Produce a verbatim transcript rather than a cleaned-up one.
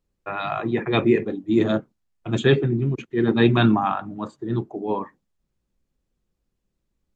اي حاجه بيقبل بيها. انا شايف ان دي مشكله دايما مع الممثلين الكبار.